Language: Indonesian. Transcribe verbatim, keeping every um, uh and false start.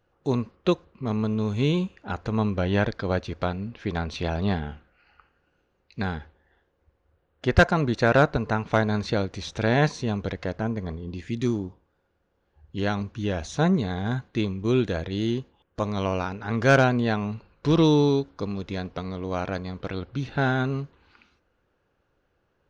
untuk memenuhi atau membayar kewajiban finansialnya. Nah, kita akan bicara tentang financial distress yang berkaitan dengan individu, yang biasanya timbul dari pengelolaan anggaran yang buruk, kemudian pengeluaran yang berlebihan,